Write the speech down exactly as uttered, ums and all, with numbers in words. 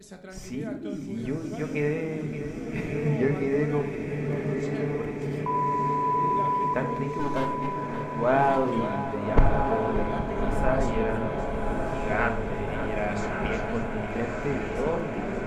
Sí, y yo, yo quedé, yo quedé con tan triste, tan wow, y veía la pizza y era gigante, y era bien contundente y todo.